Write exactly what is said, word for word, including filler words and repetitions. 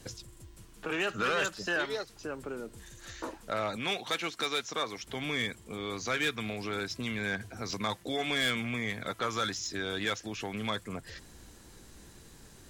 Привет, привет всем. Привет. Всем привет. А, ну, хочу сказать сразу, что мы э, заведомо уже с ними знакомы. Мы оказались, э, я слушал внимательно